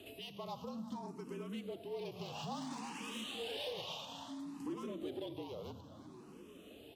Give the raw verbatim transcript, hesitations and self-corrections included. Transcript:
E para pronto, Pepe Domingo, tú eres... Muy pronto, muy pronto ya, ¿eh?